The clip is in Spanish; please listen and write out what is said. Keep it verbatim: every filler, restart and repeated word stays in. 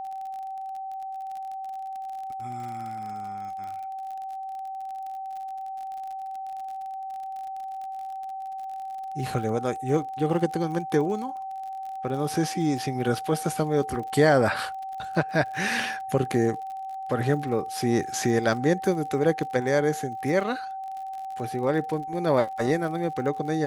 Híjole, bueno, yo, yo creo que tengo en mente uno, pero no sé si, si mi respuesta está medio truqueada. Porque, por ejemplo, si, si el ambiente donde tuviera que pelear es en tierra, pues igual y ponme una ballena, no me peleo con ella.